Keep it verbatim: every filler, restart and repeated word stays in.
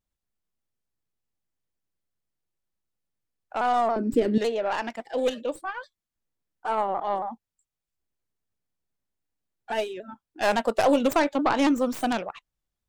اه انتي قبلية بقى، انا كانت اول دفعة. اه اه. ايوه، انا كنت اول دفعة يطبق عليها نظام السنة الواحدة.